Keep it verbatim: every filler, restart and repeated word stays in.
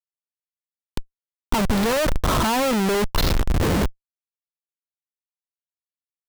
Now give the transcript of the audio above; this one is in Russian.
Observe how looks